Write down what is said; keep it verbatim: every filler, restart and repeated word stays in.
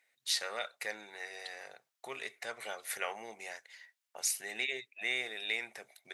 سواء كان آه، كل التبغ في العموم يعني، أصل ليه ليه ليه أنت